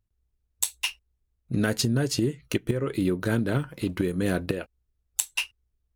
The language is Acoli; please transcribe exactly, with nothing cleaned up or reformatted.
Naci naci kipito i Uganda i dwe me adek.